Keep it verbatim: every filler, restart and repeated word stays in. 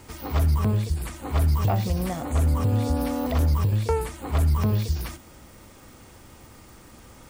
drives me nuts.